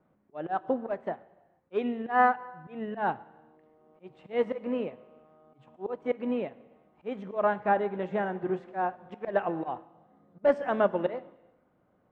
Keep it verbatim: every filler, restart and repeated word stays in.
ولا قوة إلا بالله هیچ هێزێک نییە هیچ قوتێک نییە هیچ گۆڕانکارێک لە ژیانم دروستکە جگە لە ئەڵڵاه بەس ئەمە بڵێ